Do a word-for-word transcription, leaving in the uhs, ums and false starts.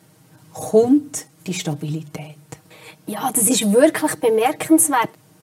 kommt die Stabilität. Ja, das ist wirklich bemerkenswert.